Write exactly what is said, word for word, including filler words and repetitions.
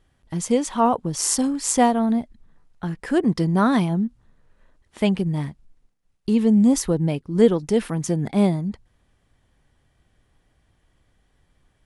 as his heart was so set on it, I couldn't deny him, thinking that even this would make little difference in the end.